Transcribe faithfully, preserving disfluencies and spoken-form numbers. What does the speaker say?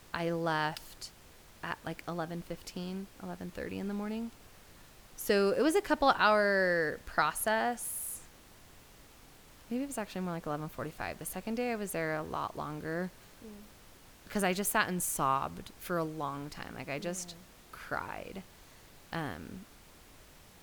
I left at like eleven fifteen, eleven thirty in the morning. So it was a couple hour process. Maybe it was actually more like eleven forty-five. The second day I was there a lot longer because mm. I just sat and sobbed for a long time. Like I just yeah. cried. Um,